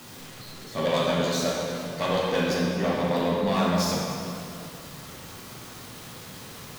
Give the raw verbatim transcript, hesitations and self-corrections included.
tavallaan tämmöisessä tavoitteellisen jalkapallon maailmassa